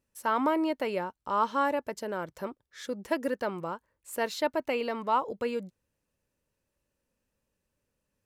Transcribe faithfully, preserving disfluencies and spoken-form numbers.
सामान्यतया आहारपचनार्थं शुद्धघृतं वा सर्षपतैलं वा उपयुज्यते।